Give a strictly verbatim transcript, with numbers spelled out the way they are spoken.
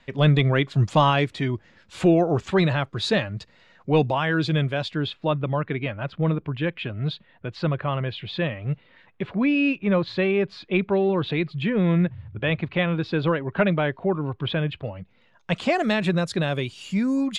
lending rate from five to four or three and a half percent. Will buyers and investors flood the market again? That's one of the projections that some economists are saying. If we, you know, say it's April or say it's June, the Bank of Canada says, all right, we're cutting by a quarter of a percentage point. I can't imagine that's going to have a huge